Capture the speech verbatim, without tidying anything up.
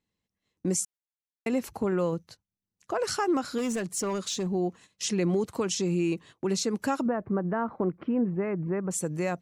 אלף קולות. כל אחד מכריז על צורך שהוא שלמות כלשהי, ולשם כך בהתמדה חונקים זה את זה בשדה